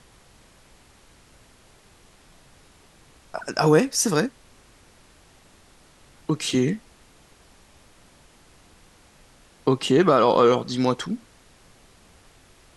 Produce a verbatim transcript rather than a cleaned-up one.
Ah ah ouais, c'est vrai. Ok. Ok, bah alors, alors dis-moi tout.